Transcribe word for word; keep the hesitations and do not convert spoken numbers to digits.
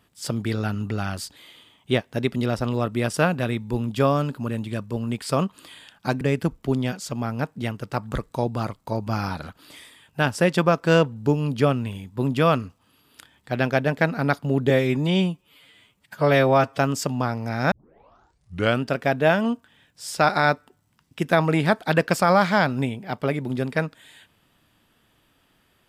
sembilan belas. Ya, tadi penjelasan luar biasa dari Bung John, kemudian juga Bung Nixon. Agda itu punya semangat yang tetap berkobar-kobar. Nah, saya coba ke Bung John nih. Bung John, kadang-kadang kan anak muda ini kelewatan semangat. Dan terkadang saat kita melihat ada kesalahan nih. Apalagi Bung John kan